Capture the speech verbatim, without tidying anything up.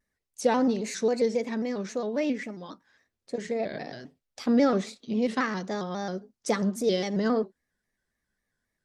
教你说这些，他没有说为什么，就是他没有语法的讲解，没有